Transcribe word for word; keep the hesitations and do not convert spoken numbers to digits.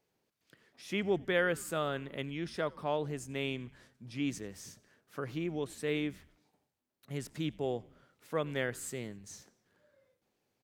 She will bear a son, and you shall call his name Jesus, for he will save his people from their sins.